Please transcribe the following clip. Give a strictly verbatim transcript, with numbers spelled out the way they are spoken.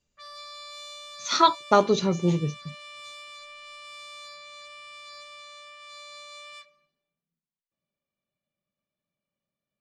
사, 나도 잘 모르겠어.